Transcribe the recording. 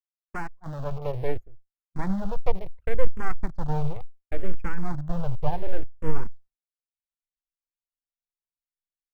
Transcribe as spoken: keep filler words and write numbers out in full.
track on a regular basis. When you look at the credit markets over here, I think China has been a dominant force